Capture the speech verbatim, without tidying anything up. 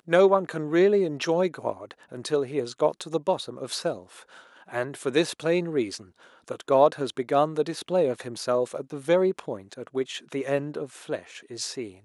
No one can really enjoy God until he has got to the bottom of self, and for this plain reason, that God has begun the display of himself at the very point at which the end of flesh is seen.